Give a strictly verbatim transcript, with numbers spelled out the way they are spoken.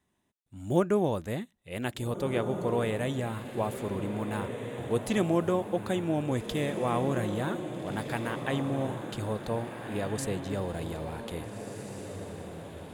Mũndũ wothe ena kĩhoto gĩa gũkorwo e raiya wa bũrũri mũna. Gũtirĩ mũndũ ũkaimwo mweke wa ũraiya ona kana aimwo kĩhoto gĩa gũcenjia ũraiya wake.